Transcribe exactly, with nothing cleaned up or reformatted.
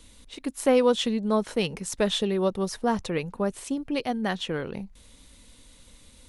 She could say what she did not think, especially what was flattering, quite simply and naturally.